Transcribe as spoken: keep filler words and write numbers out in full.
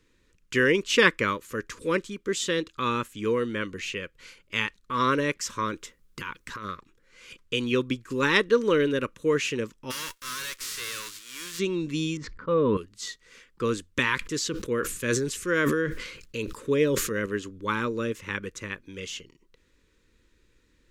during checkout for twenty percent off your membership at onyx hunt dot com. And you'll be glad to learn that a portion of all Onyx sales using these codes goes back to support Pheasants Forever and Quail Forever's wildlife habitat mission.